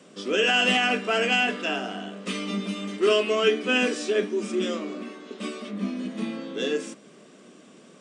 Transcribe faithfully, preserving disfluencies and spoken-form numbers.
Suela de alpargata, plomo y persecución.